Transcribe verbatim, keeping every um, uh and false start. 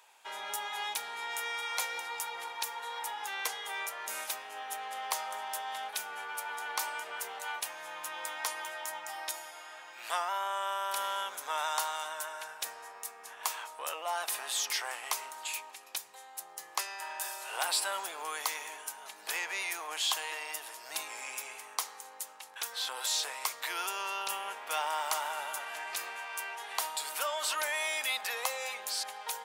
My mind, well, life is strange. Last time we were here, baby, you were saving me. So say goodbye to those rainy days.